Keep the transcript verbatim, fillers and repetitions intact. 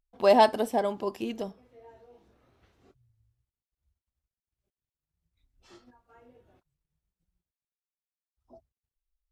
Puedes atrasar un poquito.